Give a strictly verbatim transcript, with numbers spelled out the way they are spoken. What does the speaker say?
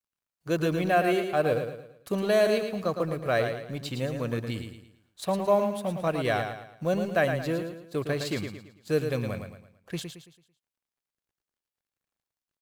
गोदोमिनारि आरो थुनलाइयारि फुंखाफोरनिफ्राय मिथिनो मोनोदि संगम समफारिया मोन दाइनजौ जौथाइसिम जोरदोंमोन।